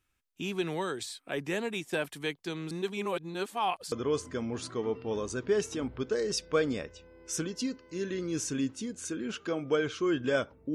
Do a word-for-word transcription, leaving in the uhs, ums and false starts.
Even worse, identity theft victims подростка мужского пола запястьем, пытаясь понять, слетит или не слетит слишком большой для